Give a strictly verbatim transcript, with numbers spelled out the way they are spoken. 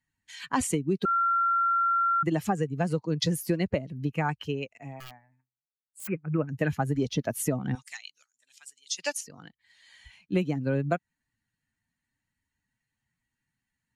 A seguito della fase di vasocongestione pelvica che eh, si ha durante la fase di eccitazione. Ok, durante la fase di eccitazione le ghiandole del